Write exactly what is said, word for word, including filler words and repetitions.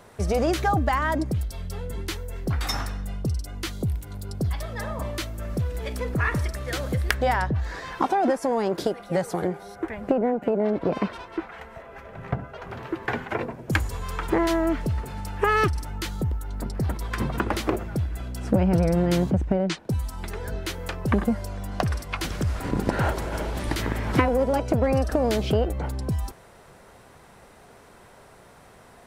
Do these go bad? I don't know. It's in plastic still, isn't it? Yeah. I'll throw this one away and keep this one. Peter, Peter, yeah. Uh, ah. It's way heavier than I anticipated. Thank you. I would like to bring a cooling sheet.